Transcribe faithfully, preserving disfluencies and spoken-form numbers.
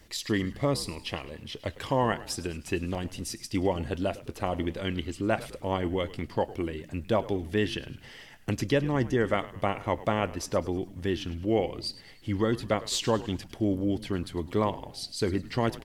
extreme personal challenge. A car accident in nineteen sixty-one had left Bataille with only his left eye working properly and double vision. And to get an idea about, about how bad this double vision was, he wrote about struggling to pour water into a glass. So he'd try to